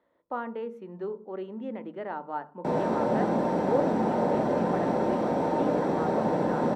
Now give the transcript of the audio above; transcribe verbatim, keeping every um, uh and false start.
பாண்டே சிந்து ஒரு இந்திய நடிகர் ஆவார். முக்கியமாக ஓர் திரைப்படங்களில் தீவிரமாக உள்ளார்.